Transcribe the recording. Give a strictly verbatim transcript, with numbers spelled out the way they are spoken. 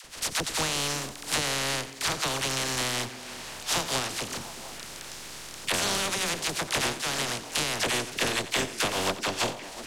between the cuckolding and the hot-wiping. So a little bit of a difficult dynamic there. But it, uh, it gets subtle with the hot